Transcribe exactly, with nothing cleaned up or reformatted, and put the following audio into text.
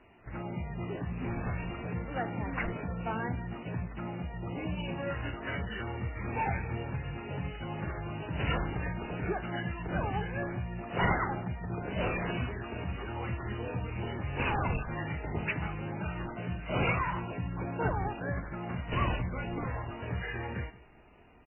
Let's have some fun.